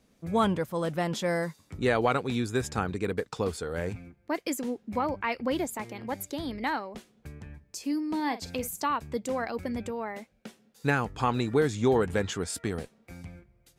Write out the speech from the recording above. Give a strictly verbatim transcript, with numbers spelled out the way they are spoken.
Wonderful adventure. Yeah, why don't we use this time to get a bit closer, eh? What is... Whoa, I... Wait a second. What's game? No. Too much. Hey, stop. The door. Open the door. Now, Pomni, where's your adventurous spirit?